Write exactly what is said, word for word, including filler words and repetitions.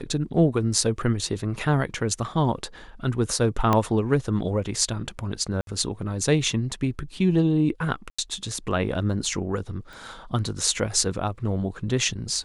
an organ so primitive in character as the heart, and with so powerful a rhythm already stamped upon its nervous organisation, to be peculiarly apt to display a menstrual rhythm under the stress of abnormal conditions.